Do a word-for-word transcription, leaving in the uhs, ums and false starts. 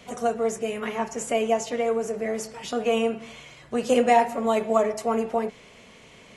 The Clippers game, I have to say, yesterday was a very special game. We came back from like, what, a twenty point